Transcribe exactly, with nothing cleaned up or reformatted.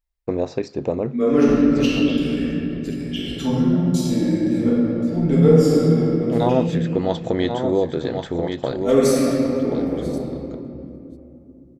Comme Versailles, c'était pas mal. Bah, moi, je je sais pas, moi, t'avais- t'avais- j'avais tout vu, moi. C'était des va- poule de base, euh, un truc Non, genre. tu commences premier tour, deuxième tour, troisième Ah oui, tour. c'est vrai, comme toi. Ouais, c'est ça.